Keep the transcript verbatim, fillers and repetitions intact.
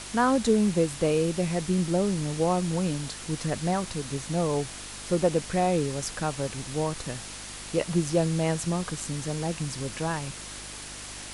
Now during this day there had been blowing a warm wind which had melted the snow, so that the prairie was covered with water, yet this young man's moccasins and leggings were dry.